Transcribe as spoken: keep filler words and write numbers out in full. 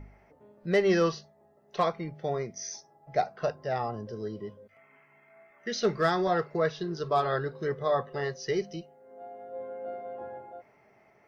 many of those talking points got cut down and deleted. Here's some groundwater questions about our nuclear power plant safety.